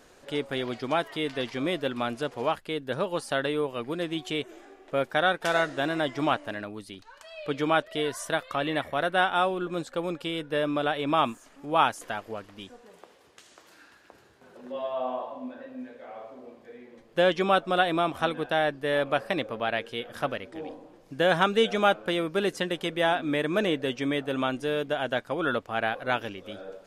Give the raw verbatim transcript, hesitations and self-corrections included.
کې په یو جماعت کې د جمعې د لمانځه په وخت کې د هغو سړیو غږونه دي چې په قرار قرار دننه جماعت ته ننوځي. په جماعت کې سره قالینه خوره ده او لمونځ کوونکي د ملا امام واعظ ته غوږ دي. د جماعت ملا امام خلکو ته د بخښنې په باره کې خبرې کوي. د همدې جماعت په یو بلې څنډه کې بیا میرمنې د جمعې د لمانځه د ادا کولو لپاره راغلي دي.